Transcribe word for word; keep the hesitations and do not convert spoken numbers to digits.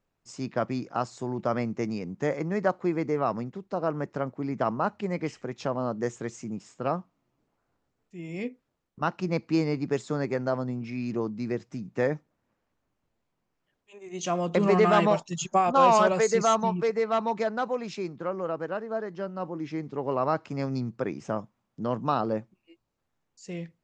si capì assolutamente niente e noi da qui vedevamo in tutta calma e tranquillità macchine che sfrecciavano a destra e a sinistra, Sì. macchine piene di persone che andavano in giro divertite Quindi diciamo e tu non hai vedevamo partecipato, hai no, e solo vedevamo, assistito. vedevamo che a Napoli Centro, allora per arrivare già a Napoli Centro con la macchina è un'impresa, normale. Sì.